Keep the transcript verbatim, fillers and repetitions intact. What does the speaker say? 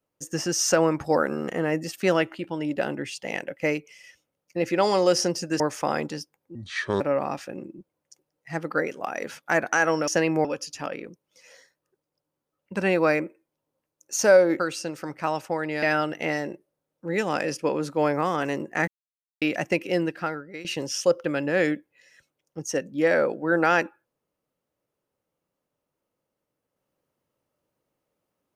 This is so important, and I just feel like people need to understand, okay? And if you don't wanna listen to this, we're fine, just Sure. cut it off and have a great life. I d I don't know anymore what to tell you. But anyway, so person from California down and realized what was going on, and actually, I think in the congregation slipped him a note and said, "Yo, we're not"